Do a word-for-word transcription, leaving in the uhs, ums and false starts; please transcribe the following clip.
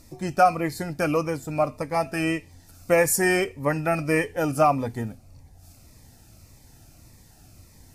ਕੀਤਾ ਅਮਰੀਕ ਸਿੰਘ ਢਿੱਲੋਂ ਦੇ ਸਮਰਥਕਾਂ ਤੇ पैसे वंडण दे इल्जाम लगे ने।